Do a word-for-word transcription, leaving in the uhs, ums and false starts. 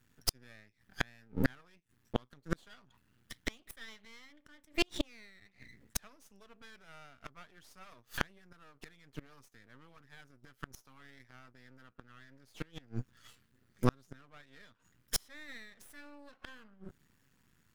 today. And Natalie, welcome to the show. Thanks, Ivan. Glad to be here. Tell us a little bit uh, about yourself. How you ended up getting into real estate. Everyone has a different story how they ended up in our industry, and let us know about you. Sure. So, um,